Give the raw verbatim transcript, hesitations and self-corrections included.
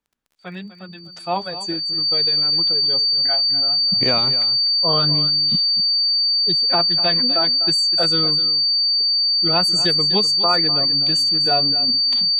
von dem, von dem Traum erzählt, wo du bei deiner Mutter hier aus dem Garten warst. Ja. Und ich habe mich dann gefragt, bist, also du hast es ja bewusst wahrgenommen, bist du dann